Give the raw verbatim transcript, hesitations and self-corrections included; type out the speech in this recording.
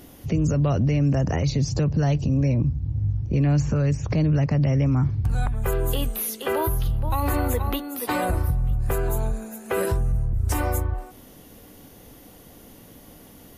things about them that I should stop liking them. You know, so it's kind of like a dilemma. It's book on the beat.